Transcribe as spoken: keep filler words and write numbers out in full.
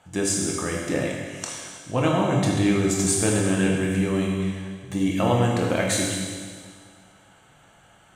This is a great day. What I wanted to do is to spend a minute reviewing the element of execution.